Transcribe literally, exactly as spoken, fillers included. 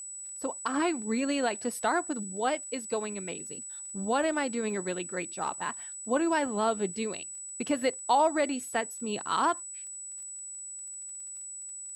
So I really like to start with what is going amazing. What am I doing a really great job at? What do I love doing? Because it already sets me up